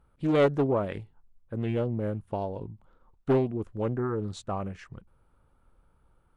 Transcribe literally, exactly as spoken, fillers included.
He led the way, and the young man followed, filled with wonder and astonishment.